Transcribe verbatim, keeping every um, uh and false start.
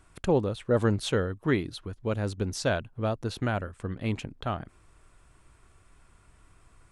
told us Reverend Sir agrees with what has been said about this matter from ancient time.